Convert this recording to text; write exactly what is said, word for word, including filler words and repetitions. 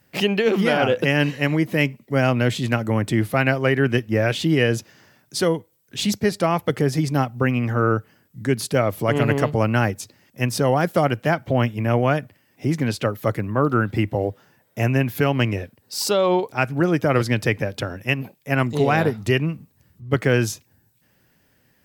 can do about yeah, it. And and we think, well, no, she's not going to. Find out later that, yeah, she is. So she's pissed off because he's not bringing her good stuff like mm-hmm. on a couple of nights. And so I thought at that point, you know what? He's going to start fucking murdering people and then filming it. So I really thought it was going to take that turn. And and I'm glad yeah. it didn't, because